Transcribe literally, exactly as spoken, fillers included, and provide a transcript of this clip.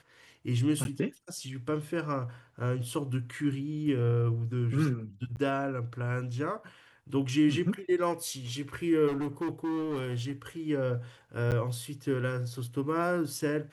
Et je me suis dit, Ok. ah, si je vais pas me faire un- un- une sorte de curry euh, ou de, je sais Hmm. pas, de dal, un plat indien. Donc j'ai j'ai Mhm. pris les lentilles, j'ai pris euh, le coco, euh, j'ai pris euh, euh, ensuite euh, la sauce tomate, sel.